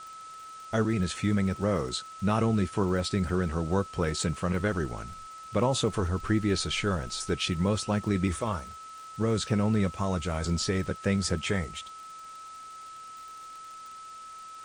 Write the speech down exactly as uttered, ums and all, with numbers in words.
Irene is fuming at Rose, not only for arresting her in her workplace in front of everyone, but also for her previous assurance that she'd most likely be fine. Rose can only apologize and say that things had changed.